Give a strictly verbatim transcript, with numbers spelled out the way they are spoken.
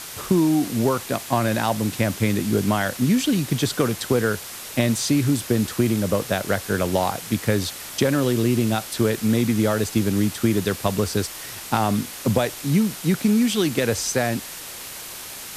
who worked on an album campaign that you admire. And usually you could just go to Twitter and see who's been tweeting about that record a lot, because generally leading up to it, maybe the artist even retweeted their publicist. Um, but you you can usually get a sense